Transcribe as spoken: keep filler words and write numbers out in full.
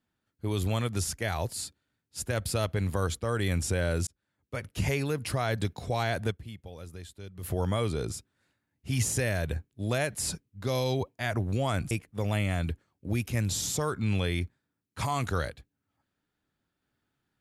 who was one of the scouts, steps up in verse thirty and says, "But Caleb tried to quiet the people as they stood before Moses. He said, 'Let's go at once, take the land. We can certainly conquer it.'"